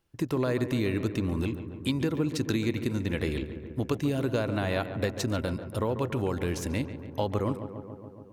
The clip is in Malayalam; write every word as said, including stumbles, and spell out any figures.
ആയിരത്തി തൊള്ളായിരത്തി എഴുപത്തി മൂന്നിൽ ഇന്റർവെൽ ചിത്രീകരിക്കുന്നതിനിടയിൽ മുപ്പത്തിയാറുകാരനായ ഡച്ച് നടൻ റോബർട്ട് വോൾഡേഴ്സിനെ ഓബറോൺ